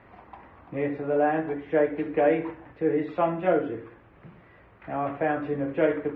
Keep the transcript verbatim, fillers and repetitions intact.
near to the land which Jacob gave to his son Joseph. Now a fountain of Jacob